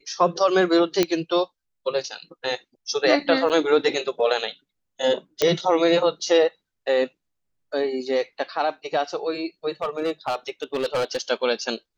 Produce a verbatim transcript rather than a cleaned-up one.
সব ধর্মের বিরুদ্ধেই কিন্তু বলেছেন, মানে শুধু হুম একটা হুম ধর্মের বিরুদ্ধে কিন্তু বলে নাই। আহ, যে ধর্মেরই হচ্ছে আহ, এই যে একটা খারাপ দিক আছে, ওই ওই ধর্মেরই খারাপ দিকটা তুলে ধরার চেষ্টা করেছেন।